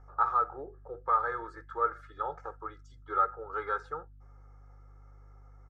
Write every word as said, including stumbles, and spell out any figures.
Arago comparait aux étoiles filantes la politique de la congrégation.